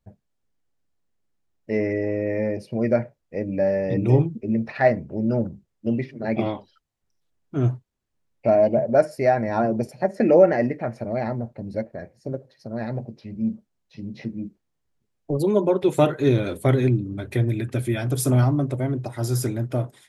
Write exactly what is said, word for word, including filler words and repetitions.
إيه اسمه ايه ده ال... ال... النوم. الامتحان والنوم. النوم بيفرق معايا جدا. اه. اه. فبس يعني على- بس حاسس اللي هو انا قلت عن ثانويه عامه كمذاكره. يعني حاسس ان انا كنت في ثانويه عامه كنت شديد شديد شديد. اظن برضو فرق فرق المكان اللي انت فيه. يعني انت في ثانويه عامه انت فاهم، انت حاسس ان انت